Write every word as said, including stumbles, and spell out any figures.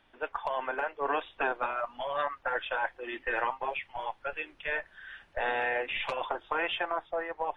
کاملا درسته و ما هم در شهرداری تهران باش موافقیم که شاخص‌های شناسایی بافت